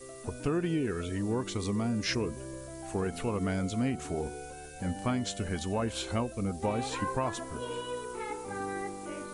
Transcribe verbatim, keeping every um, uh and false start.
For thirty years he works as a man should, for it's what a man's made for, and thanks to his wife's help and advice he prospers.